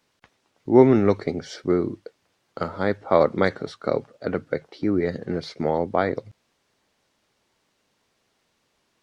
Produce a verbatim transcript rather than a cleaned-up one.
Woman looking through a high powered microscope at a bacteria in a small vial.